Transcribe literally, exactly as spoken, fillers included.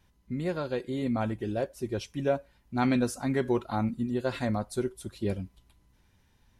Mehrere ehemalige Leipziger Spieler nahmen das Angebot an, in ihre Heimat zurückzukehren.